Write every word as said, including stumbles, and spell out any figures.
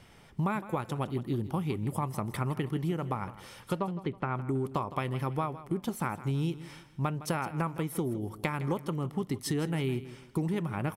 มากกว่าจังหวัดอื่นๆเพราะเห็นความสำคัญว่าเป็นพื้นที่ระบาดก็ต้องติดตามดูต่อไปนะครับว่ายุทธศาสตร์นี้มันจะนำไปสู่การลดจำนวนผู้ติดเชื้อในกรุงเทพมหาน